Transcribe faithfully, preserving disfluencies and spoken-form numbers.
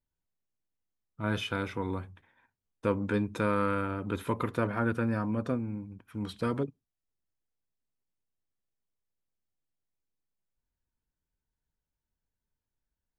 عايش عايش والله. طب انت بتفكر تعمل حاجة تانية عامة في المستقبل؟